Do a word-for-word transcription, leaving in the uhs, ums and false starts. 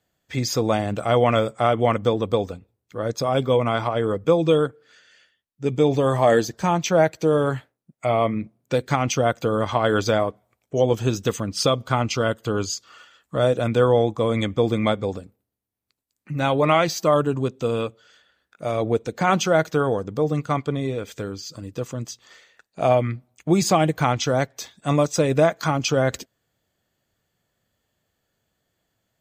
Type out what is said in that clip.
piece of land. I want to, I want to build a building, right? So I go and I hire a builder. The builder hires a contractor. Um, the contractor hires out all of his different subcontractors, right? And they're all going and building my building. Now, when I started with the, uh, with the contractor or the building company, if there's any difference, um, we signed a contract, and let's say that contract